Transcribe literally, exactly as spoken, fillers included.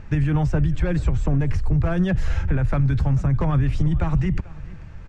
Des violences habituelles sur son ex-compagne. La femme de trente-cinq ans avait fini par déposer